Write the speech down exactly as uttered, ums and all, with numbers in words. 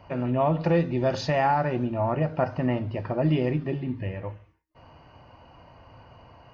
Erano inoltre diverse aree minori appartenenti a cavalieri dell'impero.